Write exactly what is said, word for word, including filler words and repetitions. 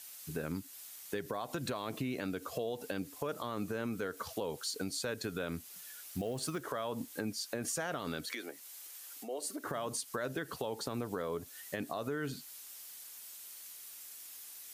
them, they brought the donkey and the colt and put on them their cloaks and said to them, most of the crowd, and, and sat on them, excuse me. Most of the crowd spread their cloaks on the road, and others